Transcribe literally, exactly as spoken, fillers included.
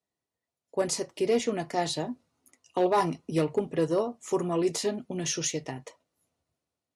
Quan s'adquireix una casa, el banc i el comprador formalitzen una societat.